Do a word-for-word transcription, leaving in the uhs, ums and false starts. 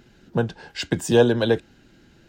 speziell im Elektro